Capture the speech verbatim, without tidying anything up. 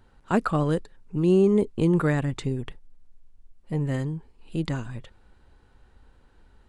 I call it mean ingratitude. And then he died.